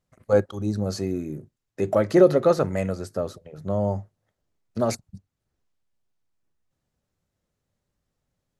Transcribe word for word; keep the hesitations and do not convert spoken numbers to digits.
Fue de turismo así, de cualquier otra cosa, menos de Estados Unidos. No, no,